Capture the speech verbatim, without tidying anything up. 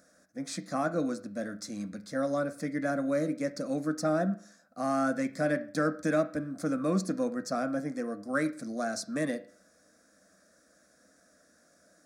I think Chicago was the better team, but Carolina figured out a way to get to overtime. Uh, they kind of derped it up and for the most of overtime. I think they were great for the last minute.